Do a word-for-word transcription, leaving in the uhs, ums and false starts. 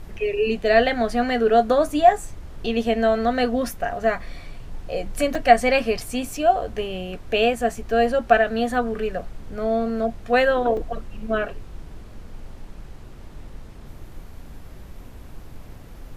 Que literal la emoción me duró dos días y dije, no, no me gusta. O sea, eh, siento que hacer ejercicio de pesas y todo eso para mí es aburrido. No, no puedo continuar.